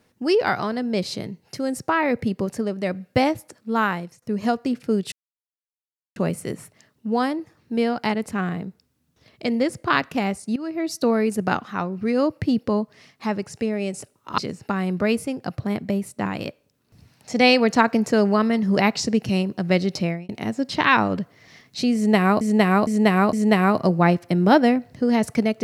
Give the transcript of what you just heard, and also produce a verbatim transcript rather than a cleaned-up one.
We are on a mission to inspire people to live their best lives through healthy food choices, one meal at a time. In this podcast, you will hear stories about how real people have experienced challenges by embracing a plant-based diet. Today, we're talking to a woman who actually became a vegetarian as a child. She's now, is now, is now, is now a wife and mother who has connected